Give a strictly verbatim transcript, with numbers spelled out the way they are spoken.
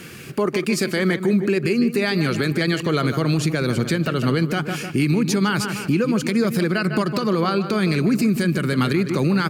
Porque Kiss F M cumple veinte años, veinte años con la mejor música de los ochenta, los noventa y mucho más. Y lo hemos querido celebrar por todo lo alto en el Within Center de Madrid con una